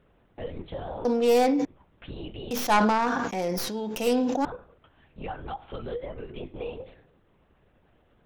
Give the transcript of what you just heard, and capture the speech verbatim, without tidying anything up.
Mian, P V Sharma, and Su Keng Kwang. You're not familiar with these names?